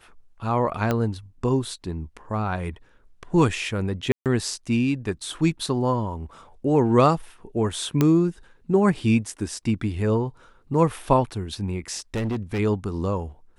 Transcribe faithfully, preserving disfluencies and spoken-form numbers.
our island's boast and pride, push on the generous steed that sweeps along, or rough or smooth, nor heeds the steepy hill, nor falters in the extended vale below.